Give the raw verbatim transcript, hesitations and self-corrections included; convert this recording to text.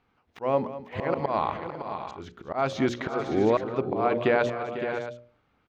from Panama. Says, gracias, Kurt. Love the podcast.